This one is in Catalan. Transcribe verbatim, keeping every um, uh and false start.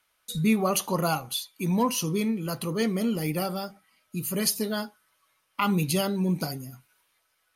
Viu als corrals i molt sovint la trobem enlairada i feréstega a mitjana muntanya.